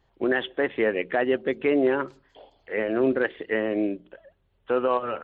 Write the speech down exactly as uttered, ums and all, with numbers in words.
una especie de calle pequeña en un en todo